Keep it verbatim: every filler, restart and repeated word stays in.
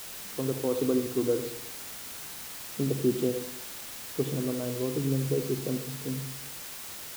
from the possible intruders in the future. Question number nine. What is meant by system testing?